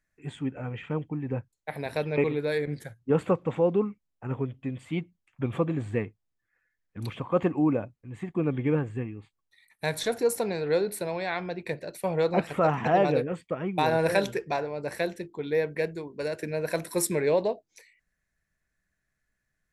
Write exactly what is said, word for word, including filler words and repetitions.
اسود، انا مش فاهم كل ده. احنا مش خدنا فاكر كل ده امتى؟ يا اسطى التفاضل، انا كنت نسيت بنفاضل ازاي. المشتقات الاولى نسيت كنا بنجيبها ازاي يا اسطى. انا اكتشفت اصلا ان رياضه ثانويه عامه دي كانت اتفه رياضه انا خدتها اتفه في حياتي حاجه بعد يا اسطى، ايوه بعد انا ما فاهم. دخلت بعد ما دخلت الكليه بجد، وبدات ان انا دخلت قسم رياضه.